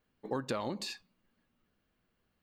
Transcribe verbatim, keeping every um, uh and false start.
or don't.